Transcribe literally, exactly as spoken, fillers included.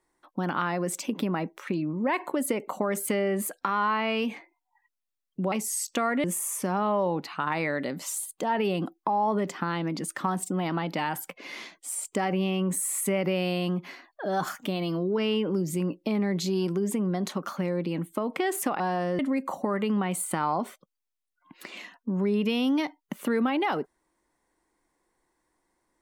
When I was taking my prerequisite courses, I, well, I started so tired of studying all the time and just constantly at my desk, studying, sitting, ugh, gaining weight, losing energy, losing mental clarity and focus. So I started recording myself, reading through my notes.